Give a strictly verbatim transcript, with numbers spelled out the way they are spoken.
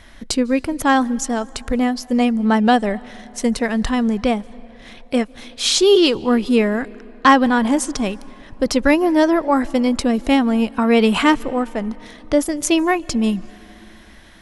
to reconcile himself to pronounce the name of my mother since her untimely death. If she were here, I would not hesitate, but to bring another orphan into a family already half orphaned doesn't seem right to me.